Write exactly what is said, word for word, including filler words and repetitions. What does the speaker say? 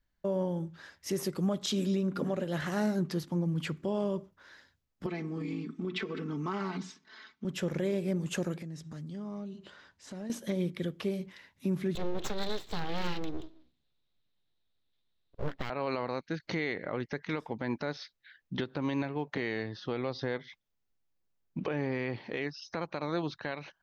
O si estoy como chilling, como relajada, entonces pongo mucho pop, por ahí muy, mucho Bruno Mars, mucho reggae, mucho rock en español, ¿sabes? Eh, creo que influye mucho en el estado de ánimo. Claro, la verdad es que ahorita que lo comentas, yo también algo que suelo hacer eh, es tratar de buscar